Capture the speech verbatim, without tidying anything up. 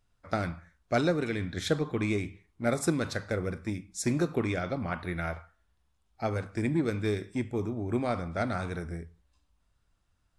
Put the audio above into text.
தான் பல்லவர்களின் ரிஷப கொடியை நரசிம்ம சக்கரவர்த்தி சிங்க கொடியாக மாற்றினார். அவர் திரும்பி வந்து இப்போது ஒரு மாதம்தான் ஆகிறது.